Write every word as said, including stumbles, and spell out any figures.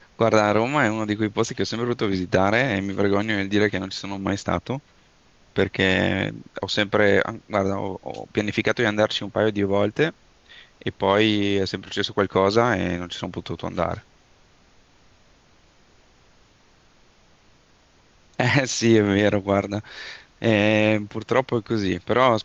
Guarda, Roma è uno di quei posti che ho sempre voluto visitare e mi vergogno nel dire che non ci sono mai stato, perché ho sempre, an- guarda, ho, ho pianificato di andarci un paio di volte e poi è sempre successo qualcosa e non ci sono potuto andare. Eh sì, è vero, guarda. Eh, purtroppo è così, però